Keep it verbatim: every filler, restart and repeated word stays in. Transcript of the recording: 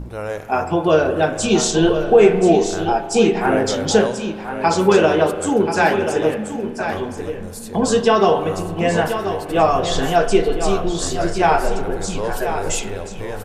啊，通过让祭司会幕啊祭坛而成圣，他是为了要住在以色列人当中。同时教导我们今天呢，要神要借着基督十字架的这个祭坛来流血。